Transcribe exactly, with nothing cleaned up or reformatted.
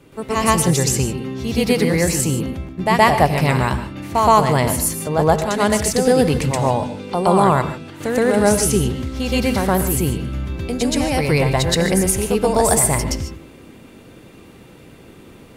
passenger seat, heated rear seat, backup camera, fog lamps, electronic stability control, alarm, third row seat, heated front seat. Enjoy every adventure in this capable Ascent.